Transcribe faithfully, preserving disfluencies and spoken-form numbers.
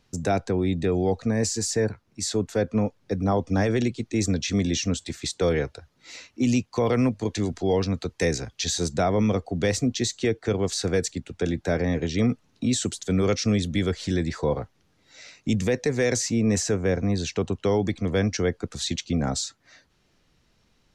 създател и идеолог на Ес Ес Ер и съответно една от най-великите и значими личности в историята. Или коренно противоположната теза, че създава мракобесническия кървав съветски тоталитарен режим и собственоръчно избива хиляди хора. И двете версии не са верни, защото той е обикновен човек като всички нас.